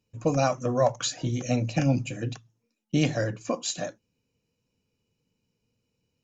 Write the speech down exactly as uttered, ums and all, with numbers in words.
To pull out the rocks he encountered, he heard footsteps.